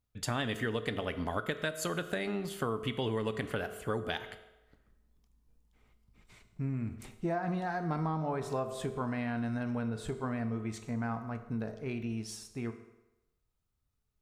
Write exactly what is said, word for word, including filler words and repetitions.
time if you're looking to like market that sort of things for people who are looking for that throwback. Hmm. Yeah, I mean, I, my mom always loved Superman, and then when the Superman movies came out in like in the eighties, the